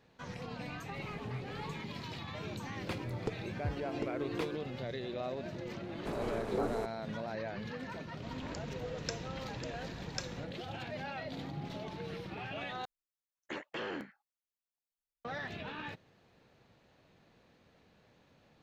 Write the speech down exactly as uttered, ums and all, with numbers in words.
Ikan yang baru turun dari laut oleh para nelayan.